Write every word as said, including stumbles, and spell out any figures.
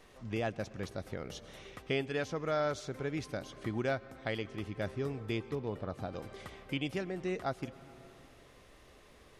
de altas prestacións. Entre as obras previstas figura a electrificación de todo o trazado. Inicialmente, a circunstancia